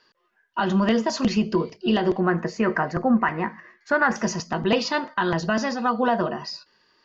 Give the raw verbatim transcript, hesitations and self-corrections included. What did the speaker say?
Els models de sol·licitud i la documentació que els acompanya són els que s'estableixen en les bases reguladores.